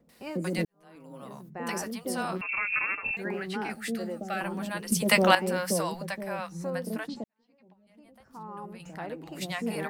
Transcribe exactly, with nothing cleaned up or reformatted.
hodně detailů. No. Tak zatímco kuličky už tu pár možná desítek let jsou, tak menstruační je poměrně teď novinka, nebo už nějaký rok